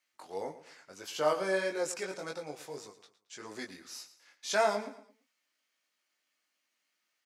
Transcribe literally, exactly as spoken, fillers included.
לקרוא, אז אפשר להזכיר את המטמורפוזות של אובידיוס. שם